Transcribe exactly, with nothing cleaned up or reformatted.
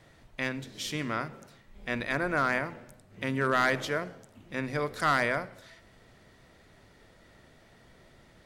and Shema, and Ananiah, and Urijah, and Hilkiah,